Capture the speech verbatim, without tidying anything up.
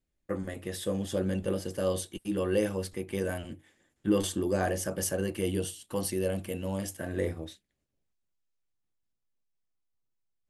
enorme que son usualmente los estados y lo lejos que quedan los lugares, a pesar de que ellos consideran que no están lejos.